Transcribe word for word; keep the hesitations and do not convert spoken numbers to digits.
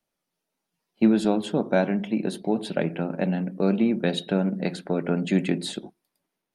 He was also apparently a sportswriter and an early Western expert on jiu-jitsu.